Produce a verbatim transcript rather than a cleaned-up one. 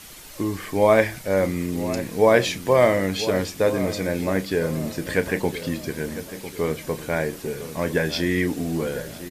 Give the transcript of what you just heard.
Ouf, ouais. Euh, ouais, je suis pas un, je suis à un stade émotionnellement que euh, c'est très très compliqué, je dirais. Je suis pas, je suis pas prêt à être euh, engagé ou euh,